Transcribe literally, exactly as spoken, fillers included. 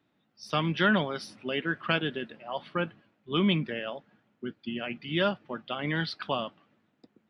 Some journalists later credited Alfred Bloomingdale with the idea for Diners Club.